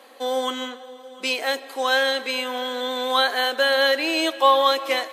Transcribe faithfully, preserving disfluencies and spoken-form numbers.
بأكواب وأباريق وكأس